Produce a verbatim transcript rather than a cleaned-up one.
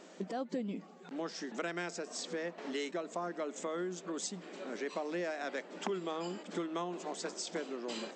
Résultat obtenu. Moi, je suis vraiment satisfait. Les golfeurs, golfeuses aussi. J'ai parlé avec tout le monde, puis tout le monde sont satisfaits de la journée.